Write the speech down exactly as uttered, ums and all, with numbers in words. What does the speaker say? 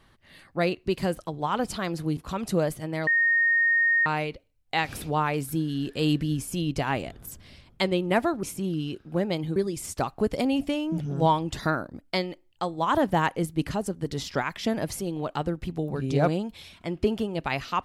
right? Because a lot of times we've come to us and they're like, X, Y, Z, A, B, C diets. And they never see women who really stuck with anything mm-hmm. long term. And a lot of that is because of the distraction of seeing what other people were yep. doing and thinking if I hop